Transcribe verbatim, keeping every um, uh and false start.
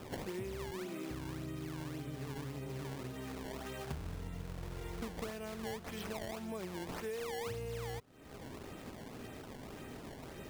Espera a noite já amanhecer.